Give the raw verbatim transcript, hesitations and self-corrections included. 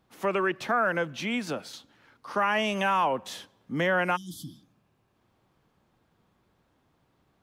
for the return of Jesus, crying out, Maranatha.